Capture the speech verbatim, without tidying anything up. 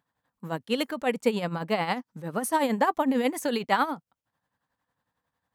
வக்கீலுக்கு படிச்ச என் மகன் விவசாயம் தான் பண்ணுவேன்னு சொல்லிட்டான்.